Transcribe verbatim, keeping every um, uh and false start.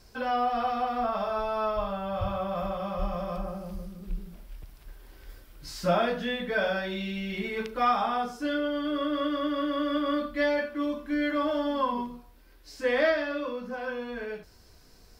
सज गई कासिम के टुकड़ों से उधर